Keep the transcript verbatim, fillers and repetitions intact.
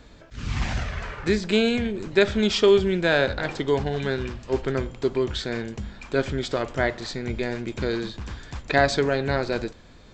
This game definitely shows me that I have to go home and open up the books and definitely start practicing again, because Casa right now is at the